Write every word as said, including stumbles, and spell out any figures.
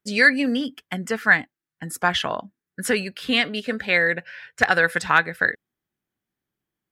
you're unique and different and special. And so you can't be compared to other photographers.